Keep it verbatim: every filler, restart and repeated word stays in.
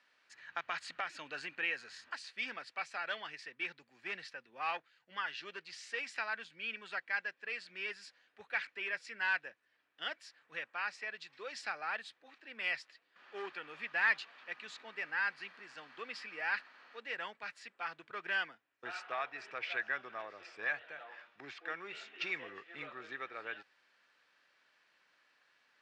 a participação das empresas. As firmas passarão a receber do governo estadual uma ajuda de seis salários mínimos a cada três meses por carteira assinada. Antes, o repasse era de dois salários por trimestre. Outra novidade é que os condenados em prisão domiciliar poderão participar do programa. O Estado está chegando na hora certa, buscando estímulo, inclusive através de